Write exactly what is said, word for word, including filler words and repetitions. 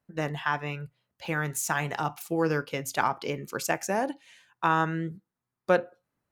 than having parents sign up for their kids to opt in for sex ed. Um, but